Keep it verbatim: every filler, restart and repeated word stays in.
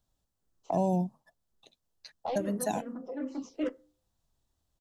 اه. طب ايوه انت بجد ع- انا كنت بحب الشخصيه.